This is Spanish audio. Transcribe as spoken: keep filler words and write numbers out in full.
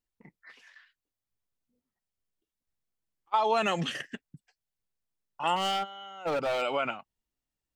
Ah, bueno. Ah, verdad, verdad. Bueno,